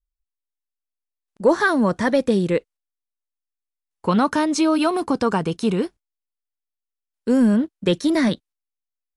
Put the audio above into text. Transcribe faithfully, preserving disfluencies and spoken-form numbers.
ご飯を食べている。この漢字を読むことができる？ううん、できない。